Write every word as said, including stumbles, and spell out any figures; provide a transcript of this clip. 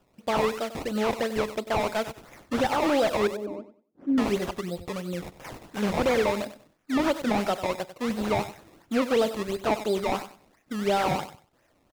paikat ja nuorten viettopaikat, niin se alue ei fyysisesti muuttunut mitään. Ne on edelleen mahdottoman kapeita kujia, mukulakivikatuja ja